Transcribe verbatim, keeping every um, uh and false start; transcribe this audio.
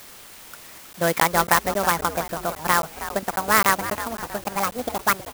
โดยการยอมรับนโยบายความเป็นส่วนตัวของเราคุณตกลงว่าเราบันทึกข้อมูลของคุณเป็นเวลายี่สิบเอ็ดวัน